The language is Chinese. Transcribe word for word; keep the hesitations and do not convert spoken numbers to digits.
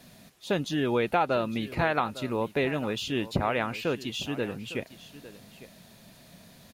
甚至伟大的米开朗基罗被认为是桥梁设计师的人选。